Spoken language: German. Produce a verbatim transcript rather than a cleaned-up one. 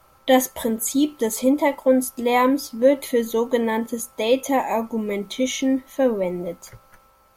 Das Prinzip des Hintergrundlärms wird für sogenanntes Data Augmentation verwendet.